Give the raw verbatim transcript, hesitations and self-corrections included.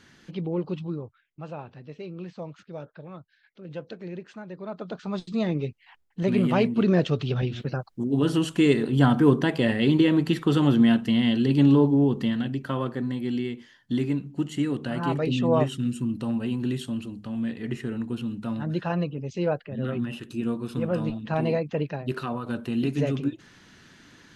कि बोल कुछ भी हो, मजा आता है. जैसे इंग्लिश सॉन्ग्स की बात करो ना, तो जब तक लिरिक्स ना देखो ना तब तक समझ नहीं आएंगे, लेकिन नहीं वाइब आएंगे। पूरी मैच होती है भाई उसके साथ. वो बस उसके, यहाँ पे होता क्या है, इंडिया में किसको समझ में आते हैं, लेकिन लोग वो होते हैं ना दिखावा करने के लिए। लेकिन कुछ ये होता है कि हाँ एक तो भाई, मैं शो ऑफ. इंग्लिश सॉन्ग सुनता हूँ भाई, इंग्लिश सॉन्ग सुनता हूँ, मैं एड शेरन को सुनता हूँ, हाँ, दिखाने के लिए सही बात कह है रहे हो ना, भाई. मैं शकीरों को ये सुनता बस हूँ, दिखाने तो का एक तरीका है. दिखावा करते हैं। लेकिन जो भी, एग्जैक्टली exactly.